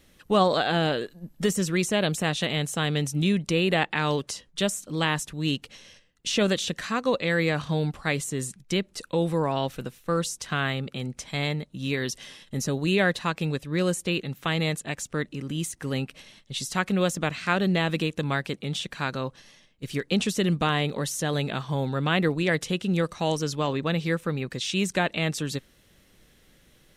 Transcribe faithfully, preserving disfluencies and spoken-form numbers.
Well, uh, this is Reset. I'm Sasha Ann Simons. New data out just last week show that Chicago area home prices dipped overall for the first time in ten years. And so we are talking with real estate and finance expert Elise Glink, and she's talking to us about how to navigate the market in Chicago if you're interested in buying or selling a home. Reminder, we are taking your calls as well. We want to hear from you because she's got answers. If